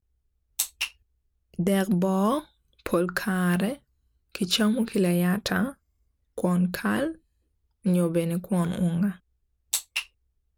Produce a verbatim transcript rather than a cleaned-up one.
Dek bongo pol kare kicamo ki layata kwon kal nyo bene kwon unga.